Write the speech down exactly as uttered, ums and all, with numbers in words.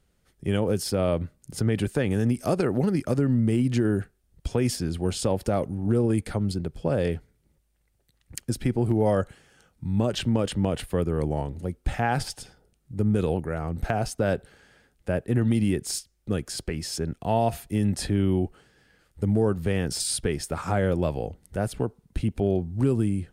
You know, it's uh, it's a major thing. And then the other, one of the other major places where self-doubt really comes into play is people who are much, much, much further along, like past the middle ground, past that, that intermediate like space and off into the more advanced space, the higher level. That's where people really